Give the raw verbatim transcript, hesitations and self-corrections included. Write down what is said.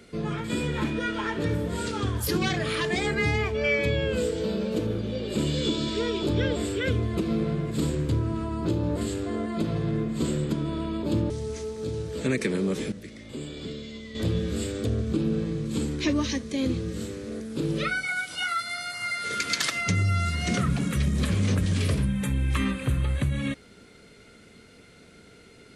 صور حبيبي. أنا كمان ما بحبك. بحب واحد تاني.